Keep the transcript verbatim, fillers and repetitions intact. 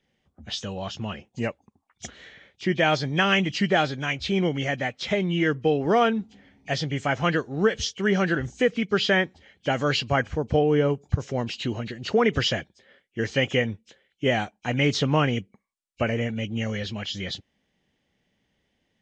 I still lost money. Yep. two thousand nine to two thousand nineteen, when we had that ten-year bull run, S and P five hundred rips three hundred fifty percent. Diversified portfolio performs two hundred twenty percent. You're thinking, yeah, I made some money, but I didn't make nearly as much as the S and P.